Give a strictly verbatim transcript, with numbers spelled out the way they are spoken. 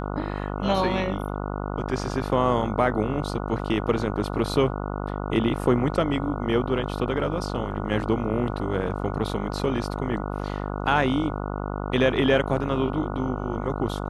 Nossa, Não, mas... e o T C C foi uma bagunça, porque, por exemplo, esse professor, ele foi muito amigo meu durante toda a graduação. Ele me ajudou muito, é, foi um professor muito solícito comigo. Aí, ele era, ele era coordenador do, do, do meu curso.